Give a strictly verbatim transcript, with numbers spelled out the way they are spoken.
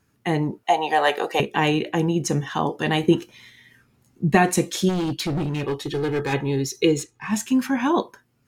and, and you're like, okay, I, I need some help. And I think that's a key to being able to deliver bad news is asking for help.